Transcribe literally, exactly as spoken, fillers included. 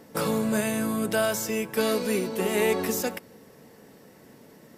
मैं उदासी कभी देख सक